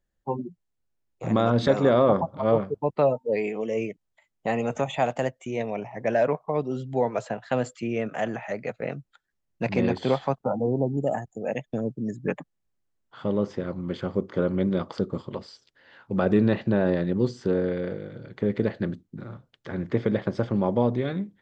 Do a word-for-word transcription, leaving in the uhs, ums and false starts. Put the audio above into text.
هم- يعني ما ما شكلي ما اه تاخد اه معاك فترة قليل. يعني ما تروحش على تلات أيام ولا حاجة، لا روح اقعد أسبوع مثلا، خمس أيام أقل حاجة، فاهم؟ لكن إنك تروح ماشي. فترة قليلة دي لا، هتبقى رخمة أوي بالنسبة لك. خلاص يا عم، مش هاخد كلام مني أقصيك خلاص. وبعدين احنا يعني بص، آه، كده كده احنا مت... هنتفق ان احنا نسافر مع بعض يعني.